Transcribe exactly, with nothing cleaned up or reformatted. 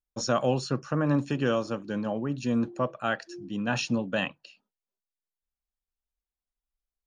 are also prominent figures of the Norwegian pop act The National Bank.